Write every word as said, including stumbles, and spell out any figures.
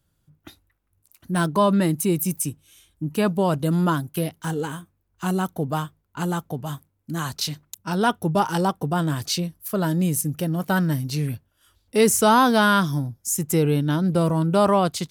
na gọọmenti etiti nke bụ ọdịmma nke ala alakụba alakụba na-achị. Alakụba alakụba na-achị Fulanis nke Northern Nigeria. Eso agha ahụ sitere na ndọrọ ndọrọ ọchịchị